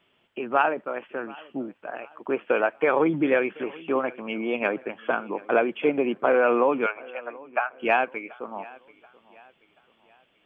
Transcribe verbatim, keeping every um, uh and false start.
e vale per essere vissuta. Ecco, questa è la terribile riflessione che mi viene ripensando alla vicenda di Padre Dall'Oglio, alla vicenda di tanti altri che sono